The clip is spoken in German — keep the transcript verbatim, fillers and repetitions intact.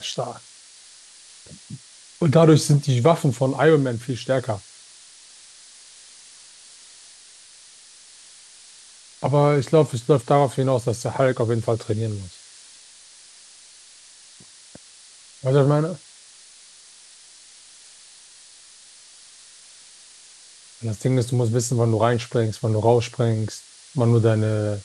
stark. Und dadurch sind die Waffen von Iron Man viel stärker. Aber ich glaube, es läuft darauf hinaus, dass der Hulk auf jeden Fall trainieren muss. Weißt du, was ich meine? Und das Ding ist, du musst wissen, wann du reinspringst, wann du rausspringst, wann du deine